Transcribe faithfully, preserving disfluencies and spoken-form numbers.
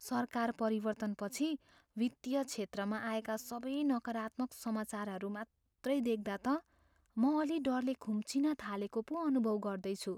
सरकार परिवर्तनपछि वित्तीय क्षेत्रमा आएका सबै नकारात्मक समाचारहरू मात्रै देख्दा त म अलि डरले खुम्चिन थालेको पो अनुभव गर्दैछु।